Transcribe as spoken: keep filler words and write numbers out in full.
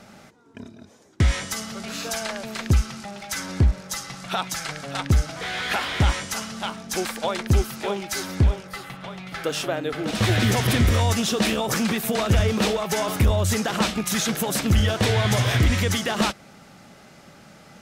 Ha, ha, ha, ha, puff oink, puff oink. Der Schweinehund. Ich hab den Braten schon gerochen, bevor er im Rohr war. Auf Gras in der Hacken zwischen Pfosten wie ein Dormer. Bin ich wieder Hacken.